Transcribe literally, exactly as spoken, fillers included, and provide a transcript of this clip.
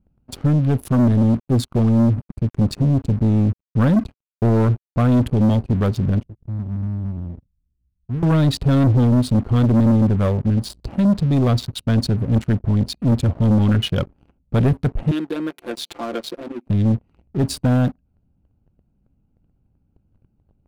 alternative for many is going to continue to be rent or buy into a multi-residential condominium. Low-rise townhomes and condominium developments tend to be less expensive entry points into home ownership. But if the pandemic has taught us anything, it's that